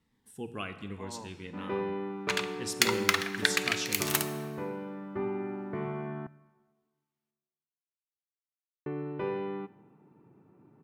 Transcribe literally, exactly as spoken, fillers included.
Fulbright University, oh. Vietnam. It's been in discussion.